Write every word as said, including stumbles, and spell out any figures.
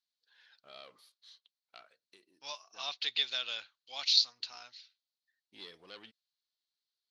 Um, uh, it, well, I'll have to give that a watch sometime. Yeah, whenever you